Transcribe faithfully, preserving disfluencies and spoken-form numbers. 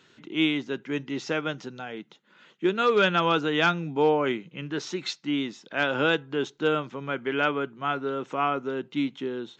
It is the twenty-seventh night. You know, when I was a young boy in the sixties, I heard this term from my beloved mother, father, teachers.